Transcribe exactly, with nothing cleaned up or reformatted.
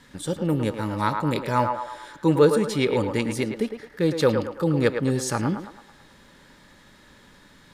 sản xuất nông nghiệp hàng hóa công nghệ cao, cùng với duy trì ổn định diện tích cây trồng công nghiệp như sắn,